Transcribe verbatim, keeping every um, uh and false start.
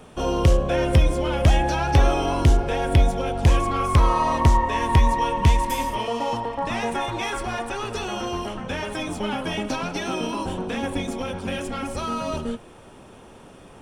Dancing's what I think of you. Dancing's what clears my soul.